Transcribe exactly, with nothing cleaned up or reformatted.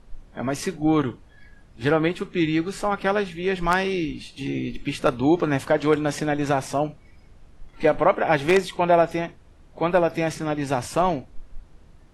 é mais seguro. Geralmente o perigo são aquelas vias mais de, de pista dupla, né? Ficar de olho na sinalização. Porque a própria, às vezes quando ela tem, quando ela tem a sinalização,